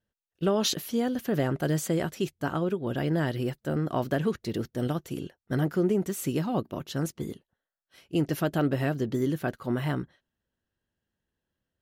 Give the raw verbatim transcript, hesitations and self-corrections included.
Lars Fjäll förväntade sig att hitta Aurora i närheten av där Hurtigruten la till, men han kunde inte se Hagbardsens bil. Inte för att han behövde bil för att komma hem,